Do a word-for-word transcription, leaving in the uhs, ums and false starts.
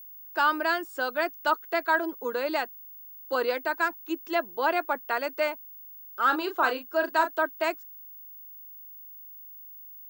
कामरान सगळे तकटे काडून उडयल्यात. पर्यटकांक कितले बरे पडटाले ते. आमी फारीक करतात तो टॅक्स